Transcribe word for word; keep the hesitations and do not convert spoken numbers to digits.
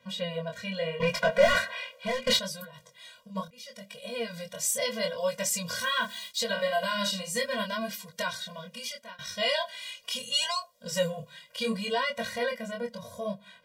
שמתחיל להתפתח, הרגש הזולת. הוא מרגיש את הכאב, את הסבל, או את השמחה של הבן אדם השני. זה בן אדם מפותח, שמרגיש את האחר, כאילו זה הוא. כי הוא גילה את החלק הזה בתוכו.